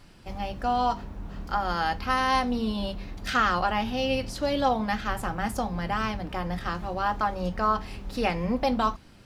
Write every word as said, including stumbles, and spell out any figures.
ยังไงก็ถ้ามีข่าวอะไรให้ช่วยลงนะคะสามารถส่งมาได้เหมือนกันนะคะเพราะว่าตอนนี้ก็เขียนเป็นบล็อก